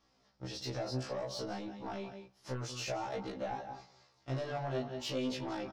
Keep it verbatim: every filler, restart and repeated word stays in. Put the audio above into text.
which is two thousand twelve. So now you, my first shot, I did that. And then I want to change my